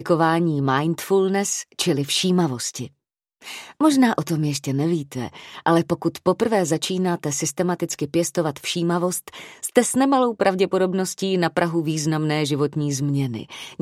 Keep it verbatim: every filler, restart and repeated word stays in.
Kování mindfulness, čili všímavosti. Možná o tom ještě nevíte, ale pokud poprvé začínáte systematicky pěstovat všímavost, jste s nemalou pravděpodobností na prahu významné životní změny.